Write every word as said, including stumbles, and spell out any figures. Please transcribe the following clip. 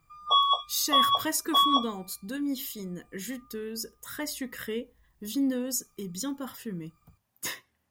Chair presque fondante, demi-fine, juteuse, très sucrée, vineuse et bien parfumée.